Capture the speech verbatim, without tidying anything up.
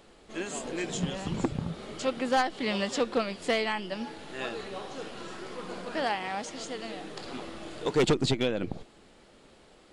Siz ne düşünüyorsunuz? Çok güzel filmdi, çok komikti, eğlendim. Evet. Bu kadar yani, başka bir şey demiyorum. Okey, çok teşekkür ederim.